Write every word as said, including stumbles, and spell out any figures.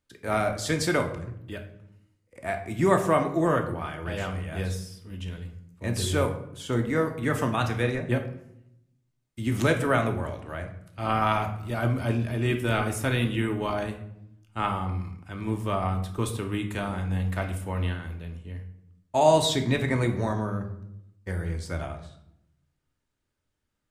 uh, since it opened. Yeah. Uh, you are from Uruguay originally, I am, yes? Yes, originally. And so, so you're you're from Montevideo? Yep. You've lived around the world, right? Uh, yeah, I, I, I lived, uh, I started in Uruguay, um, I moved uh, to Costa Rica, and then California, and then here. All significantly warmer areas than us.